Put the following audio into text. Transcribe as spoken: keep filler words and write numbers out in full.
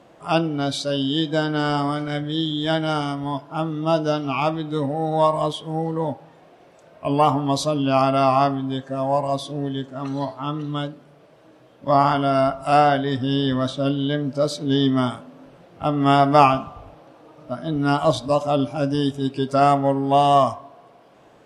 أن سيدنا ونبينا محمدًا عبده ورسوله. اللهم صل على عبدك ورسولك محمد وعلى آله وسلم تسليما. أما بعد، فإن أصدق الحديث كتاب الله،